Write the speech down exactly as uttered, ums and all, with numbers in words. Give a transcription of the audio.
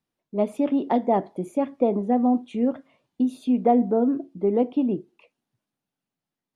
La série adapte certaines aventures issues d'albums de Lucky Luke.